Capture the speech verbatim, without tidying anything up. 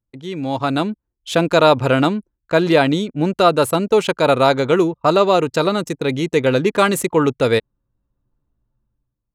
ಮೋಹನಂ, ಶಂಕರಾಭರಣಂ, ಕಲ್ಯಾಣಿ ಮುಂತಾದ ಸಂತೋಷಕರ ರಾಗಗಳು ಹಲವಾರು ಚಲನಚಿತ್ರ ಗೀತೆಗಳಲ್ಲಿ ಕಾಣಿಸಿಕೊಳ್ಳುತ್ತವೆ.